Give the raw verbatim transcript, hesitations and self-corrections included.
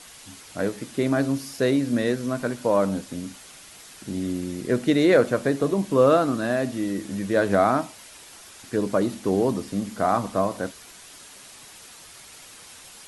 Aí eu fiquei mais uns seis meses na Califórnia, assim. E eu queria, eu tinha feito todo um plano, né, de, de viajar pelo país todo, assim, de carro e tal, até